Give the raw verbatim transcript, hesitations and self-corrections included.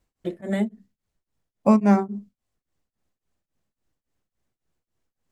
né? Ou não?